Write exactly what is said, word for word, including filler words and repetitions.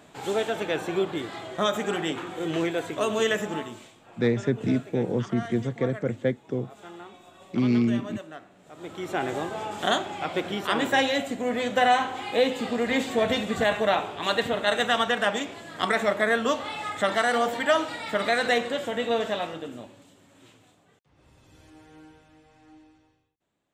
Ah, security. Oh, Mohila security. De ese tipo, o si piensas que eres perfecto y... হ্যাঁ আমি চাই এই সিকিউরিটির দ্বারা এই সিকিউরিটির সঠিক বিচার করা আমাদের সরকারের কাছে আমাদের দাবি আমরা সরকারের লোক সরকারের হসপিটাল সরকারের দায়িত্ব সঠিকভাবে চালানোর জন্য